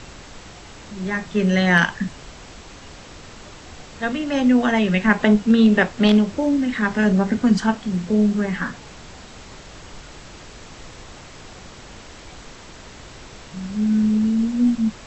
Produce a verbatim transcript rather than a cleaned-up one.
อยากกินเลยอ่ะแล้วมีเมนูอะไรอยู่ไหมคะเป็นมีแบบเมนูกุ้งไหมคะเพิ่นว่าเป็นคนชอบกินกุ้งด้วยค่ะอืม